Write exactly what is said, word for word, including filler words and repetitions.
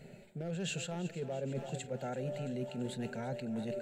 मैं उसे सुशांत के बारे में कुछ बता रही थी, लेकिन उसने कहा कि मुझे